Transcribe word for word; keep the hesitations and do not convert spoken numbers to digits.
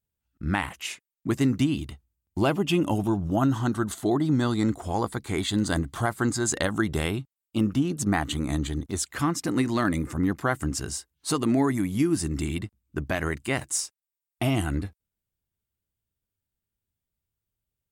Match with Indeed. Leveraging over one hundred forty million qualifications and preferences every day, Indeed's matching engine is constantly learning from your preferences. So the more you use Indeed, the better it gets. And